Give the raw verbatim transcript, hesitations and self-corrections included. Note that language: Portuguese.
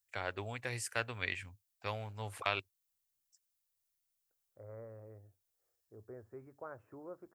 Arriscado, muito arriscado mesmo. Então não vale. É, eu pensei que com a chuva